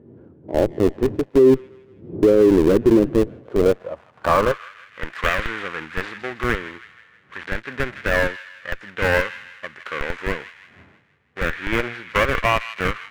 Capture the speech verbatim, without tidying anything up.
Also physically wearing the regimental cloth of scarlet and trousers of invisible green, presented themselves at the door of the colonel's room, where he and his brother officer